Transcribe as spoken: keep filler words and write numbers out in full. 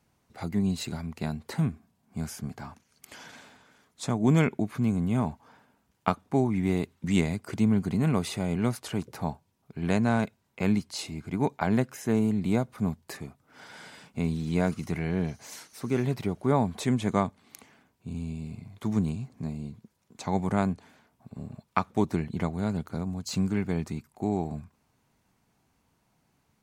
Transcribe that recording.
박용인 씨가 함께한 틈이었습니다. 자, 오늘 오프닝은요. 악보 위에, 위에 그림을 그리는 러시아 일러스트레이터 레나 엘리치 그리고 알렉세이 리아프노트의 이 이야기들을 소개를 해드렸고요. 지금 제가 이 두 분이 네, 이 작업을 한 어, 악보들이라고 해야 될까요? 뭐 징글벨도 있고